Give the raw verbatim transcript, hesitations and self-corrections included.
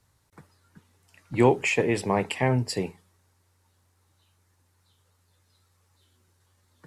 Yorkshire is my county.